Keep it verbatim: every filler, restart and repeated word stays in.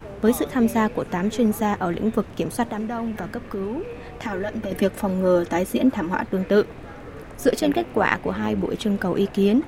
với sự tham gia của tám chuyên gia ở lĩnh vực kiểm soát đám đông và cấp cứu, thảo luận về việc phòng ngừa tái diễn thảm họa tương tự. Dựa trên kết quả của hai buổi trưng cầu ý kiến,